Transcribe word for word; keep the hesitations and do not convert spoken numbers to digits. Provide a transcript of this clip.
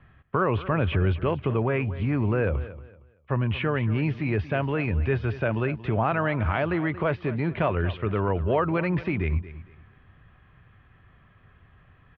Burroughs Furniture is built for the way you live. From ensuring easy assembly and disassembly to honoring highly requested new colors for their award-winning seating,